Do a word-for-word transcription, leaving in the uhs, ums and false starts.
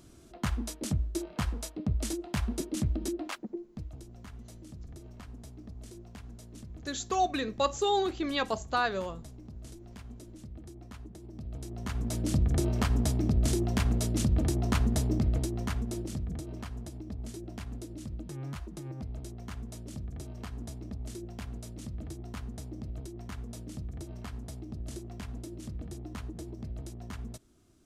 Ты что, блин, подсолнухи мне поставила?